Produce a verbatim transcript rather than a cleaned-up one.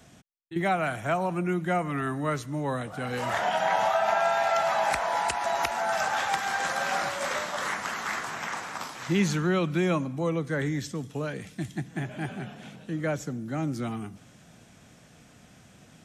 You got a hell of a new governor in Wes Moore, I tell you. He's the real deal, and the boy looks like he can still play. He got some guns on him.